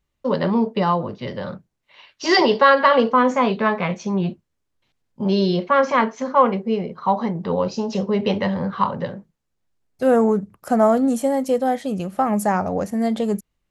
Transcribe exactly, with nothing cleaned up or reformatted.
我的目标，我觉得，其实你放，当你放下一段感情，你你放下之后，你会好很多，心情会变得很好的。对，我可能你现在阶段是已经放下了，我现在这个。